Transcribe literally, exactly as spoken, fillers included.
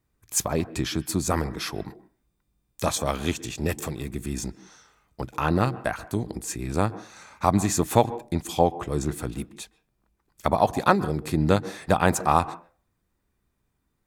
Zwei Tische zusammengeschoben. Das war richtig nett von ihr gewesen. Und Anna, Berto und Cäsar haben sich sofort in Frau Kleusel verliebt. Aber auch die anderen Kinder der eins a